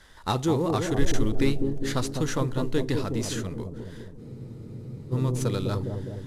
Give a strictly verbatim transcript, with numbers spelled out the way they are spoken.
আজও আসরের শুরুতেই স্বাস্থ্য সংক্রান্ত একটি হাদিস শুনব। মুহাম্মদ সাল্লাল্লাহু